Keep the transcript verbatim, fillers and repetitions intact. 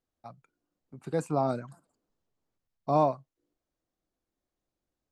في كأس العالم. اه.